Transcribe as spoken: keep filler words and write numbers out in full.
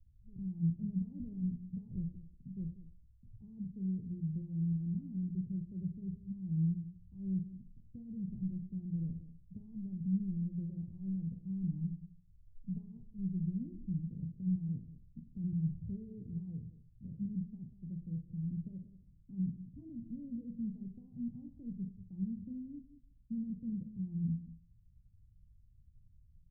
um, in the Bible, and that was just absolutely blowing my mind, because for the first time I was starting to understand that if God loved me the way I loved Anna, that was a game changer for my for my whole life. That made sense for the first time. So um, kind of realizations like that, and also just funny things. You mentioned um,